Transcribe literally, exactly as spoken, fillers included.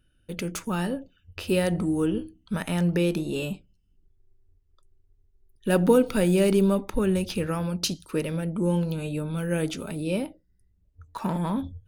tutwal ki adwol ma en bedo iye. Labol pa yadi mapolle ki romo tic kwede madwong nyo i yo maraco aye, kongo